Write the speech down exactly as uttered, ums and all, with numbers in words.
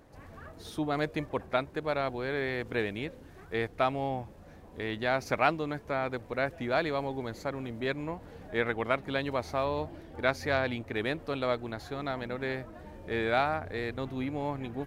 Sumamente importante para poder eh, prevenir. Eh, estamos eh, ya cerrando nuestra temporada estival y vamos a comenzar un invierno. Eh, recordar que el año pasado, gracias al incremento en la vacunación a menores de edad, eh, no tuvimos ningún